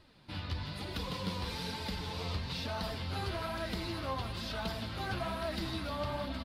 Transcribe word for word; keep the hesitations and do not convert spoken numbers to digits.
Shine a light on, shine a light on.